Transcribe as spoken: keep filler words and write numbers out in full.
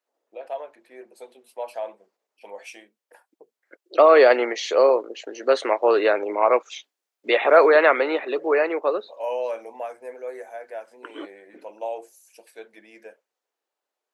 لا اتعمل كتير بس انتوا متسمعش عنهم عشان وحشين. اه يعني مش اه مش مش بسمع خالص يعني، معرفش بيحرقوا يعني، عمالين يحلبوا يعني وخلاص. اه اللي هم عايزين يعملوا اي حاجة، عايزين ي- يطلعوا في شخصيات جديدة.